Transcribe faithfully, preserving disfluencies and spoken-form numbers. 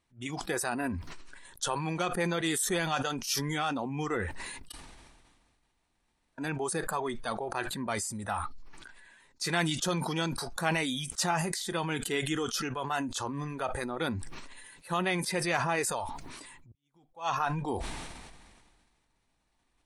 미국 대사는 전문가 패널이 수행하던 중요한 업무를 모색하고 있다고 밝힌 바 있습니다. 지난 이천구 년 북한의 이 차 핵실험을 계기로 출범한 전문가 패널은 현행 체제 하에서 미국과 한국,